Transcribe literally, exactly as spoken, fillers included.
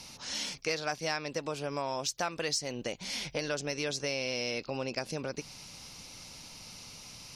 que desgraciadamente pues vemos tan presente en los medios de comunicación prácticamente